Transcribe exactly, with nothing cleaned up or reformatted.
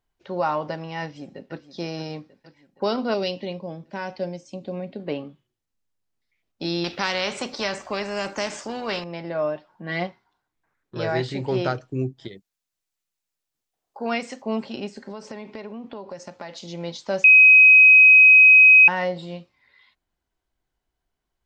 ritual da minha vida, porque quando eu entro em contato, eu me sinto muito bem. E parece que as coisas até fluem melhor, né? E eu Mas entra acho em que contato com o quê? com esse, com que, isso que você me perguntou, com essa parte de meditação,